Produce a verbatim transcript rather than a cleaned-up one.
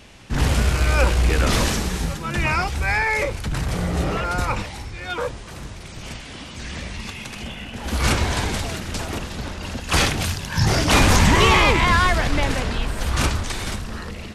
Get up! Somebody help me! Uh, damn it! Yeah, I remember this.